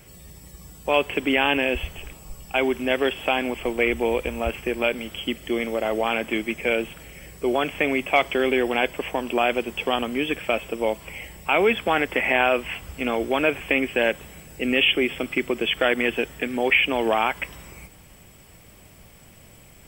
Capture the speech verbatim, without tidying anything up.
Well, to be honest, I would never sign with a label unless they let me keep doing what I want to do, because the one thing we talked earlier when I performed live at the Toronto Music Festival, I always wanted to have, you know, one of the things that initially some people described me as an emotional rock.